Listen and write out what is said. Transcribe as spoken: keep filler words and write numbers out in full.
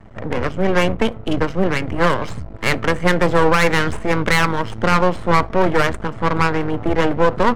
de dos mil veinte y dos mil veintidós. El presidente Joe Biden siempre ha mostrado su apoyo a esta forma de emitir el voto